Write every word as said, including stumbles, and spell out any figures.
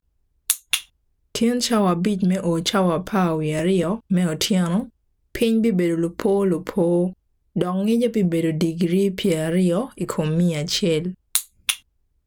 Tyen cawa abic me o cawa apar wiye aryo me otyeno, piny tye bedo lupo lupo dok ngece tye bedo digri pyeraryo i kom mia acel.